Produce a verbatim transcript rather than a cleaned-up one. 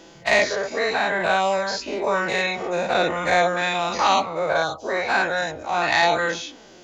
After three hundred dollars, people are getting the federal government on top of about three hundred dollars on average.